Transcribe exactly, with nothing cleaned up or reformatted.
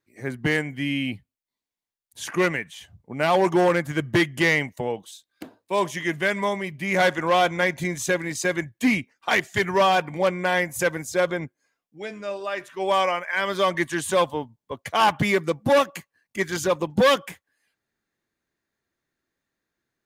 has been the scrimmage. Well, now we're going into the big game, folks. Folks, you can Venmo me D-Rod nineteen seventy-seven, D-Rod one nine seven seven. When the lights go out on Amazon, get yourself a, a copy of the book. Get yourself the book.